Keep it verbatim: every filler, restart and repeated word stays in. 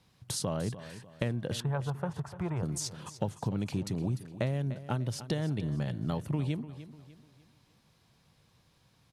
side, and she has a first experience of communicating with and understanding men. Now through him,